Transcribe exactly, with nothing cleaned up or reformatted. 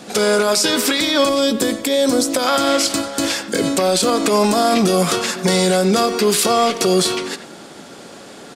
Pero hace frío desde que no estás. Me paso tomando, mirando tus fotos.